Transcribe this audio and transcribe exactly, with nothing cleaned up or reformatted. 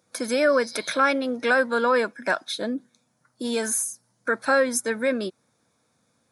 To deal with declining global oil production, he has proposed the Rimi.